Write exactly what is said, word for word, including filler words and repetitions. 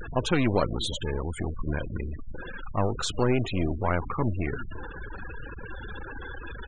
I'll tell you what, Missus Dale, if you'll permit me. I'll explain to you why I've come here.